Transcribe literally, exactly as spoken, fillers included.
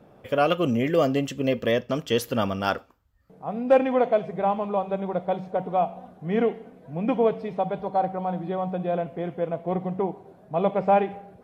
ఎకరాలకు నీళ్లు అందించుకునే ప్రయత్నం చేస్తున్నామన్నారు. అందరినీ కూడా కలిసి గ్రామంలో అందరినీ కూడా కలిసి కట్టుగా మీరు ముందుకు వచ్చి సభ్యత్వ కార్యక్రమాన్ని విజయవంతం చేయాలని పేరు పేరున కోరుకుంటూ మళ్ళొకసారి